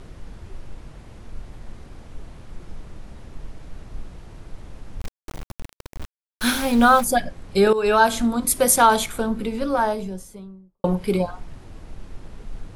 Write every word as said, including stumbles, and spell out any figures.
Ai, nossa, eu, eu acho muito especial, acho que foi um privilégio, assim, como criança.